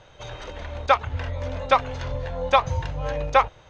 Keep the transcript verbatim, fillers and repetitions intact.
Duck, duck, duck, duck.